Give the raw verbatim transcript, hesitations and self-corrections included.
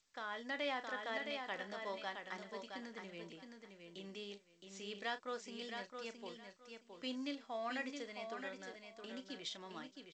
കാൽനടയാത്രക്കാരനെ കടന്നു പോകാൻ അനുവദിക്കുന്നതിനു വേണ്ടി ഇന്ത്യയിൽ സീബ്ര ക്രോസിംഗിൽ നിർത്തിയപ്പോൾ പിന്നിൽ ഹോണടിച്ചതിനെ തുടർന്ന് എനിക്ക് വിഷമമായി.